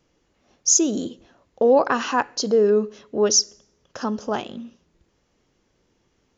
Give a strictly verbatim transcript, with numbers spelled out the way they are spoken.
See, all I had to do was complain.